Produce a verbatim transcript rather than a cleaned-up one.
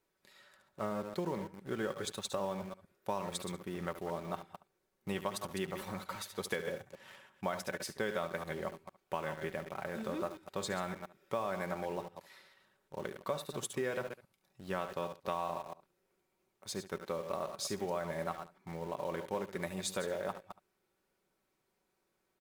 Turun yliopistosta on valmistunut viime vuonna, niin vasta viime vuonna kasvatustieteen maisteriksi. Töitä on tehnyt jo paljon pidempään. Ja tuota, tosiaan pääaineena mulla oli kasvatustiede ja tuota, sitten tuota, sivuaineina mulla oli poliittinen historia ja